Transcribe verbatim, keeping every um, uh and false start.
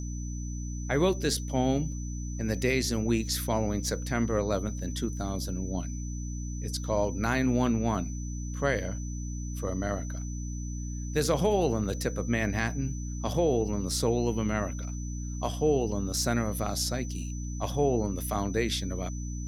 I wrote this poem in the days and weeks following September eleventh in two thousand one. It's called nine one one, Prayer for America. There's a hole in the tip of Manhattan, a hole in the soul of America, a hole in the center of our psyche, a hole in the foundation of our